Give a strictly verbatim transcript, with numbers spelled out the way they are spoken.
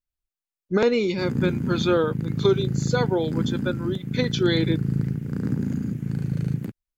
Many have been preserved, including several which have been repatriated.